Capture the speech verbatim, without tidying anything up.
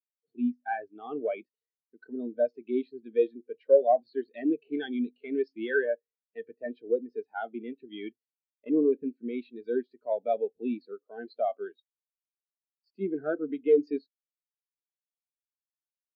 police as non-white. The Criminal Investigations Division, patrol officers, and the K nine unit canvassed the area, and potential witnesses have been interviewed. Anyone with information is urged to call Belleville Police or Crime Stoppers. Stephen Harper begins his